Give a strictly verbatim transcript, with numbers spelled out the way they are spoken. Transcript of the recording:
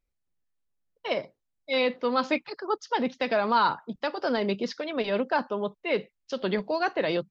で、えっと、まあ、せっかくこっちまで来たから、まあ、行ったことないメキシコにも寄るかと思って、ちょっと旅行がてら寄っ